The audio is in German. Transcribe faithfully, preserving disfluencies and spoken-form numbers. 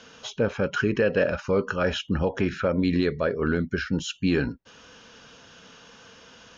Er ist Vertreter der erfolgreichsten Hockeyfamilie bei Olympischen Spielen.